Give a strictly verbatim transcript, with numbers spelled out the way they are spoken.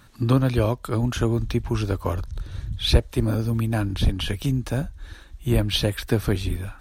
Dóna lloc a un segon tipus d'acord, sèptima dominant sense quinta i amb sexta afegida.